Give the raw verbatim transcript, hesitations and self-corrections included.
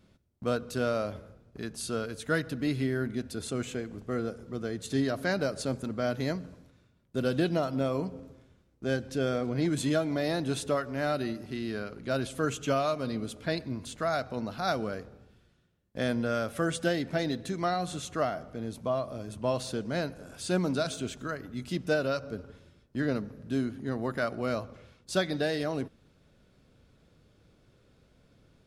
But uh, it's uh, it's great to be here and get to associate with Brother, Brother H D. I found out something about him that I did not know, that uh, when he was a young man, just starting out, he, he uh, got his first job, and he was painting stripe on the highway. And uh, first day, he painted two miles of stripe, and his, bo- uh, his boss said, "Man, Simmons, that's just great. You keep that up, and you're going to do, you're going to work out well." Second day, he only